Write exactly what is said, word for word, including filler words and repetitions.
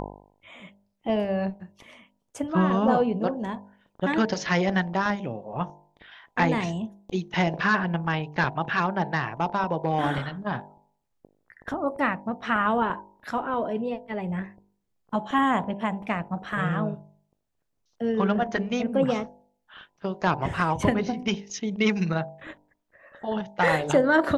เออฉันเธอว่าเราอยู่แล้วนู่นนะแล้วฮะเธอจะใช้อันนั้นได้เหรอไออันไหนไอแทนผ้าอนามัยกาบมะพร้าวหนาๆบ้าๆบอๆอะไรนั้นน่ะเขาเอากากมะพร้าวอ่ะเขาเอาไอ้เนี่ยอะไรนะเอาผ้าไปพันกากมะพเอร้าวอเออโอ้แล้วมันจะนิ่มเหรอแล้วก็ยัดเธอกาบมะพร้าวก็ฉันว่าไม่ใช่ดิใช่นิ่มนะโอ้ยตายละ ฉันว่า